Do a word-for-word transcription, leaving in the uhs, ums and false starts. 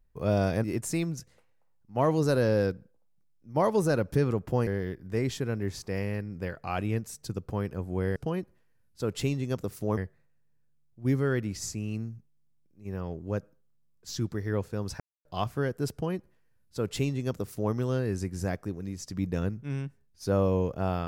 Uh, and it seems Marvel's at a Marvel's at a pivotal point where they should understand their audience to the point of where point. So changing up the form, we've already seen, you know, what superhero films have to offer at this point. So changing up the formula is exactly what needs to be done. Mm-hmm. So